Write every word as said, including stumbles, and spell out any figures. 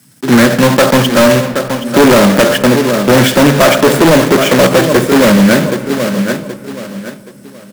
não está constando fulano, está constando pastor fulano, porque chamar pastor fulano, né?